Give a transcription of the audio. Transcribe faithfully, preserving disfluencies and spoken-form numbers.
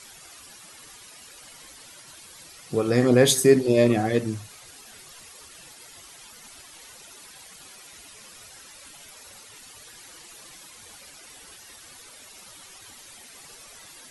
ولا هي ملهاش سن يعني عادي؟